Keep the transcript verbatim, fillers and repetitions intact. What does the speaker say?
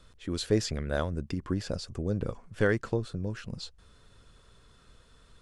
She was facing him now in the deep recess of the window, very close and motionless.